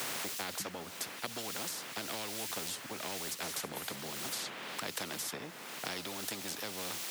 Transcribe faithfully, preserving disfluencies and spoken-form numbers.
asks about a bonus, and all workers will always ask about a bonus. I cannot say. I don't think it's ever